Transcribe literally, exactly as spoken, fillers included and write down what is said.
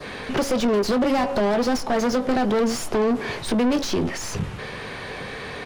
procedimentos obrigatórios aos quais as operadoras estão submetidas.